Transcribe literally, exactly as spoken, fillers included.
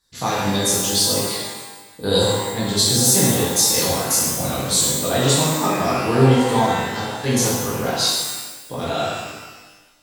five minutes of just like, ugh, and just because it's going to get stale at some point, I'm assuming. But I just want to talk about it, where we've gone, how things have progressed. But, uh,